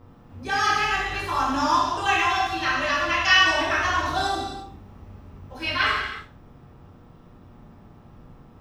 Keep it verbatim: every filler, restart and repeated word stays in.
ย่าแค่นั้นไปสอนน้องด้วยนะว่าทีหลังเวลาเขานัดเก้าโมงให้มาเก้าโมงครึ่งโอเคปะ